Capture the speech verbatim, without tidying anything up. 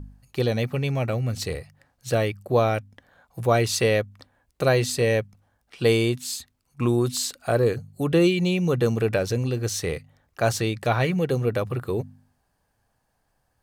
गेलेनायफोरनि मादाव मोनसे जाय क्वाड, बाइसेप, ट्राइसेप, लेट्स, ग्लुट्स आरो उदैनि मोदोम रोदाजों लोगोसे गासै गाहाय मोदोम रोदाफोरखौ